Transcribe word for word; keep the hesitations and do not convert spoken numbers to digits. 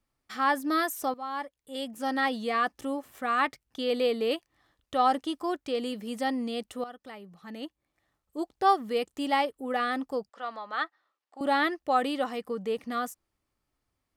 जहाजमा सवार एकजना यात्रु फ्राट केलेले टर्कीको टेलिभिजन नेटवर्कलाई भने, उक्त व्यक्तिलाई उडानको क्रममा कुरान पढिरहेको देख्न सकिँदैन।